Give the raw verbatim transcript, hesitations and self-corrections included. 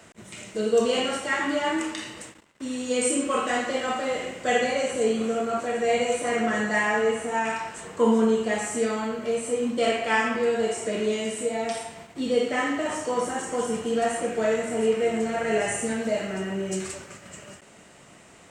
Los gobiernos cambian y es importante no per- perder ese hilo, no perder esa hermandad, esa comunicación, ese intercambio de experiencias y de tantas cosas positivas que pueden salir de una relación de hermanamiento.